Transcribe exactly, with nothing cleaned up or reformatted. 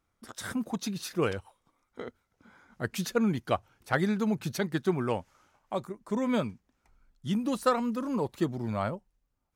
참 고치기 싫어해요. 아, 귀찮으니까. 자기들도 뭐 귀찮겠죠 물론. 아 그, 그러면 인도 사람들은 어떻게 부르나요?